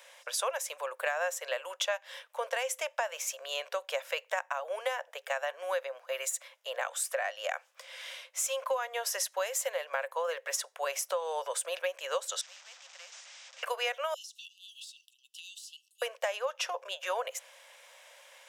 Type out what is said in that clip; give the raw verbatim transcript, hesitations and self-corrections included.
personas involucradas en la lucha contra este padecimiento que afecta a una de cada nueve mujeres en Australia. Cinco años después, en el marco del presupuesto dos mil veintidós dos mil veintitrés, el gobierno cincuenta y ocho millones